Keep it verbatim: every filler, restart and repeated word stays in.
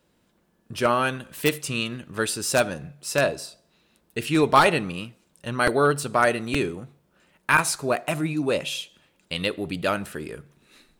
John fifteen, verses seven says, "If you abide in me, and my words abide in you, ask whatever you wish, and it will be done for you."